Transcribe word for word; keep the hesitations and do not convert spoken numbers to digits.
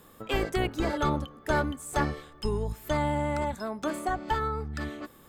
et de guirlandes comme ça pour faire un beau sapin.